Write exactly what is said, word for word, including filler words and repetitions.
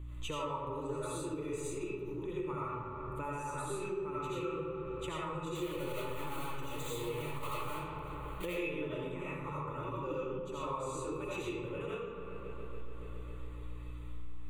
cho cố giáo sư tiến sĩ Vũ Tuyết Hoàng và giáo sư Hoàng Trương trao huân chương độc lập hạng ba cho số nhà khoa học khác. Đây là những nhà khoa học đóng góp lớn cho sự phát triển của đất nước.